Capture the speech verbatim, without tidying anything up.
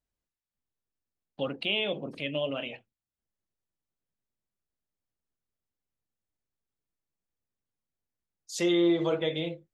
¿Por qué o por qué no lo haría? Sí, porque aquí